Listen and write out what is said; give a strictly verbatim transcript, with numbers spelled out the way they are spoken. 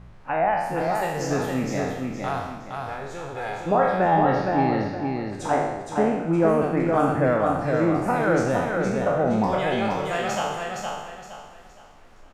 I asked this, this, this weekend. weekend. Ah, ah. March Madness is, is, I think we are unparalleled. The entire event, the whole month.